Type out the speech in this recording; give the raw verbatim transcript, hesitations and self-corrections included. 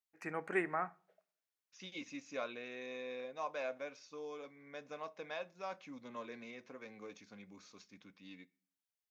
Prima? Sì, sì, sì, alle no beh, verso mezzanotte e mezza chiudono le metro e vengo e ci sono i bus sostitutivi.